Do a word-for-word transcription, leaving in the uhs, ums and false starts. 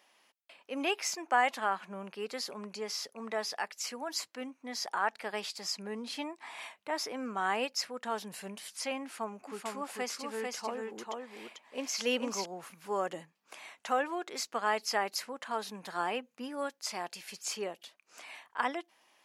Im nächsten Beitrag nun geht es um das, um das Aktionsbündnis Artgerechtes München, das im Mai zweitausendfünfzehn vom Kulturfestival, vom Kulturfestival Tollwut, Tollwut ins Leben ins gerufen wurde. Tollwut ist bereits seit zweitausenddrei biozertifiziert. Alle